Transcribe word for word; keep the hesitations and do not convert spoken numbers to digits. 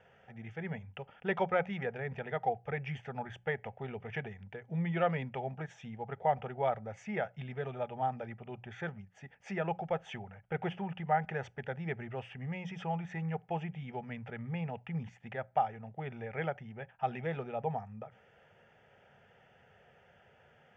di riferimento, le cooperative aderenti all'Egacoop registrano rispetto a quello precedente un miglioramento complessivo per quanto riguarda sia il livello della domanda di prodotti e servizi, sia l'occupazione. Per quest'ultima anche le aspettative per i prossimi mesi sono di segno positivo, mentre meno ottimistiche appaiono quelle relative al livello della domanda,